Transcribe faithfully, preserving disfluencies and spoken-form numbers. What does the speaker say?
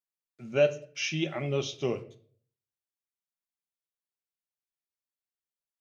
that she understood.